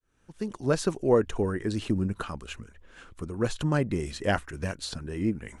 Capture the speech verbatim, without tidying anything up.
I'll think less of oratory as a human accomplishment for the rest of my days after that Sunday evening.